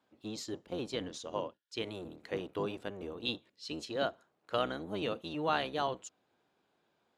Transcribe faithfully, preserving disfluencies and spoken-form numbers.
一是配件的时候，建议你可以多一分留意。星期二可能会有意外要